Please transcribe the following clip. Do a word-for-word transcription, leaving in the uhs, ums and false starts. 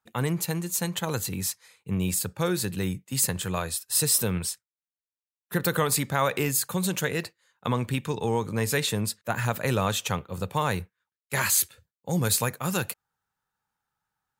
unintended centralities in these supposedly decentralized systems. Cryptocurrency power is concentrated among people or organizations that have a large chunk of the pie. Gasp! Almost like other